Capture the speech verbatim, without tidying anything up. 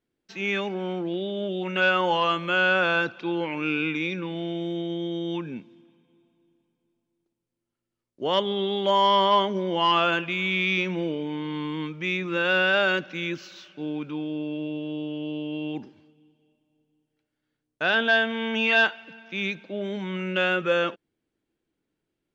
تسرون وما تعلنون والله عليم بذات الصدور ألم يأتكم نبأ